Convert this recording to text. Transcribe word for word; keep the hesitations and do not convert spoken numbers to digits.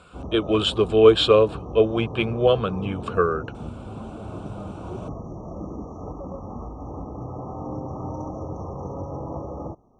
It was the voice of a weeping woman you've heard.